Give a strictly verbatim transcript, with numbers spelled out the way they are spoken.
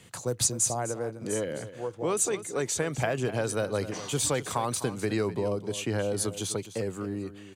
clips inside of it. And yeah. It's, it's worthwhile. Well, it's like like Sam Paget has that like just like constant video blog that she has of just like every